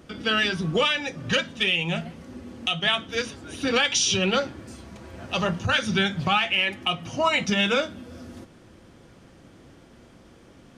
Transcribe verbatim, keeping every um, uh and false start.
There is one good thing about this selection of a president by an appointed